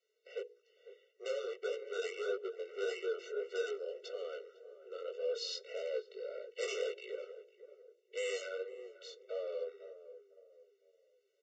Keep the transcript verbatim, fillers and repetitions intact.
I've been very good, we've been very good for a very long time. None of us had uh, trachea. And, um,